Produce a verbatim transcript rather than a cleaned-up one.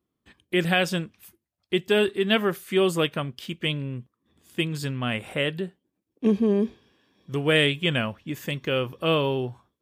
it hasn't, it does, it never feels like I'm keeping things in my head. Mm-hmm. The way, you know, you think of, oh,